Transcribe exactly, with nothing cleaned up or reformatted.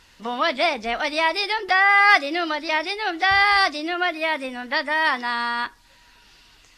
Bomo je je odia di dum da di num odia di num da di num odia di num da da na